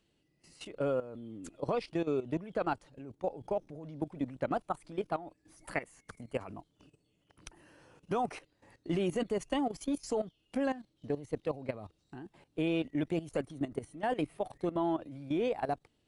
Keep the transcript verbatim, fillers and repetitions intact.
euh, rush de, de glutamate. Le corps produit beaucoup de glutamate parce qu'il est en stress, littéralement. Donc, les intestins aussi sont pleins de récepteurs au GABA. Hein, et le péristaltisme intestinal est fortement lié à la